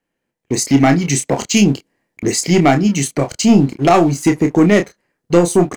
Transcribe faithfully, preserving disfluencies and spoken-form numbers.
Le Slimani du Sporting, le Slimani du Sporting, là où il s'est fait connaître dans son